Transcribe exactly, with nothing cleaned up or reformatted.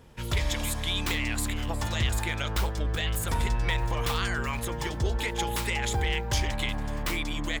Get your ski mask, a flask, and a couple bats of hitmen for hire on, so yo, we'll get your stash back. Check it, eighty records.